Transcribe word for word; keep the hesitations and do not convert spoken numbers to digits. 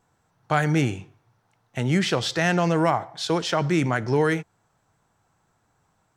by me, and you shall stand on the rock. So it shall be, my glory